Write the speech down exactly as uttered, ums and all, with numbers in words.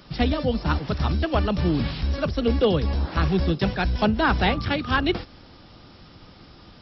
ชัยวงศาอุปถัมภ์จังหวัดลำพูนสนับสนุนโดยห้างหุ้นส่วนจำกัดฮอนด้าแสงชัยพาณิชย์